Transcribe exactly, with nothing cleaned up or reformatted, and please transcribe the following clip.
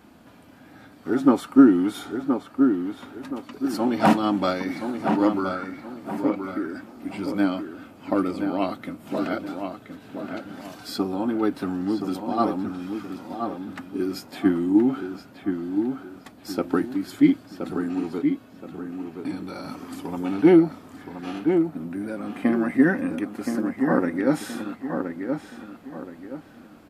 There's no screws. There's no screws. There's no screws. It's only held on by it's only held rubber, on by rubber here, which is now hard as a rock and flat. Rock and flat. So the only way to remove so this bottom, to remove this bottom is to is to separate these feet. Separate remove it. Feet, separate remove it. And uh, that's what I'm going to do. That's what I'm going to do. I'm going to do that on camera here and get this thing apart, I guess. Apart, I guess. Apart, I guess.